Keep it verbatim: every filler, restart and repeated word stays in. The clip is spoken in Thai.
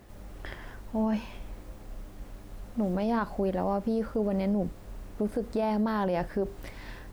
โอ้ยหนูไม่อยากคุยแล้วว่าพี่คือวันนี้หนูรู้สึกแย่มากเลยอะคือ